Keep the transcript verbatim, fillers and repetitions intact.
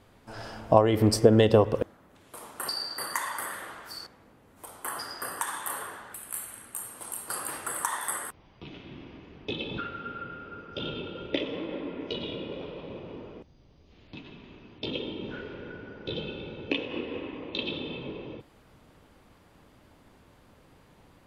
or even to the middle.